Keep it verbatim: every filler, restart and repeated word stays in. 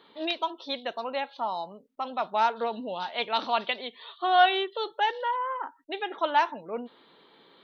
นี่ต้องคิด เดี๋ยวต้องเรียกซ้อม ต้องแบบว่ารวมหัวเอกละครกันอีก เฮ้ย ตื่นเต้นน่ะ นี่เป็นคนแรกของรุ่น